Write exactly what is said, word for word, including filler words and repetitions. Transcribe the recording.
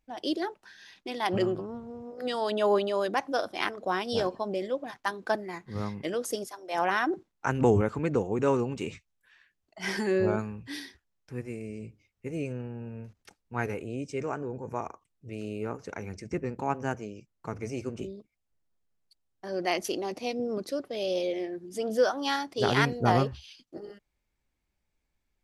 là ít lắm. Nên là đừng có Vâng. nhồi nhồi nhồi bắt vợ phải ăn quá Dạ. nhiều, không đến lúc là tăng cân là Vâng. đến lúc sinh xong béo lắm. Ăn bổ là không biết đổ đi đâu đúng không chị? Ừ. Vâng. Thôi thì thế thì ngoài để ý chế độ ăn uống của vợ vì nó sẽ ảnh hưởng trực tiếp đến con ra thì còn cái gì không chị? Ừ. Ừ, để chị nói thêm một chút về dinh dưỡng nhá. Thì Dạ ăn dinh dạ đấy, vâng. ừ,